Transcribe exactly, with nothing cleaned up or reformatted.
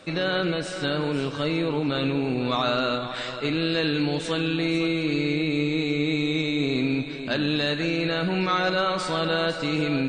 إذا مسه الخير منوعا إلا المصلين الذين هم على صلاتهم